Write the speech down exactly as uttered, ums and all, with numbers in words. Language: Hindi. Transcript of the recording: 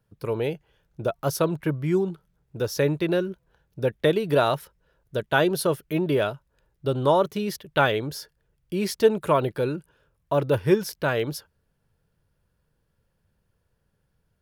पत्रों में the Assam Tribune, the sentinel, the Telegraph, the times of India, the north east times, eastern Chronicle और द हिल्स टाइम्स